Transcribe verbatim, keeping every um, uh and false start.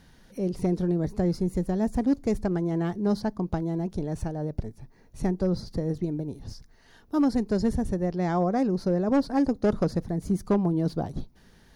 el Centro Universitario de Ciencias de la Salud, que esta mañana nos acompañan aquí en la sala de prensa. Sean todos ustedes bienvenidos. Vamos entonces a cederle ahora el uso de la voz al doctor José Francisco Muñoz Valle.